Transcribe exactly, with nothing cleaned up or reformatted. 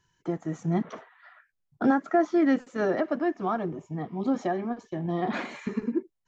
ってやつですね。懐かしいです。やっぱドイツもあるんですね。もうドイツありましたよね。